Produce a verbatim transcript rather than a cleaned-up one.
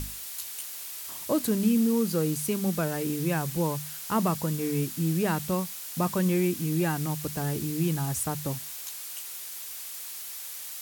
Otu n'ime ụzọ ise mụbara iri abụọ agbakọnyere iri atọ gbakọnyere iri anọ pụtara iri na asatọ.